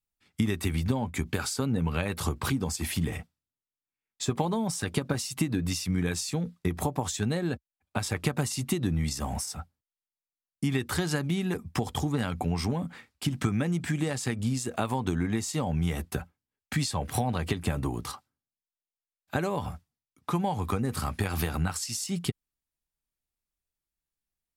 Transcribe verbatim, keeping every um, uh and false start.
Il est évident que personne n'aimerait être pris dans ses filets. Cependant, sa capacité de dissimulation est proportionnelle à sa capacité de nuisance. Il est très habile pour trouver un conjoint qu'il peut manipuler à sa guise avant de le laisser en miettes, puis s'en prendre à quelqu'un d'autre. Alors, comment reconnaître un pervers narcissique